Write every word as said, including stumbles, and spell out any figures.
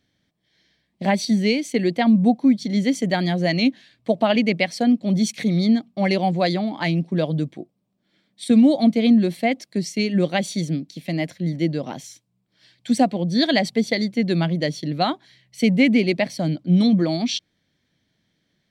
Racisé, c'est le terme beaucoup utilisé ces dernières années pour parler des personnes qu'on discrimine en les renvoyant à une couleur de peau. Ce mot entérine le fait que c'est le racisme qui fait naître l'idée de race. Tout ça pour dire, la spécialité de Marie Da Silva, c'est d'aider les personnes non blanches